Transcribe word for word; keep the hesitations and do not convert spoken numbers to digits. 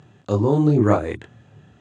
A lonely ride.